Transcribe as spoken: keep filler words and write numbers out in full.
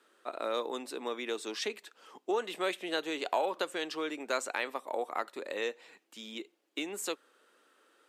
äh, uns immer wieder so schickt. Und ich möchte mich natürlich auch dafür entschuldigen, dass einfach auch aktuell die Instagram